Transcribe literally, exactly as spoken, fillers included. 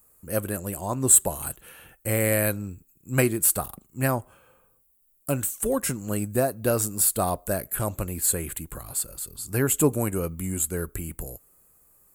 evidently on the spot, and made it stop. Now, unfortunately, that doesn't stop that company's safety processes. They're still going to abuse their people.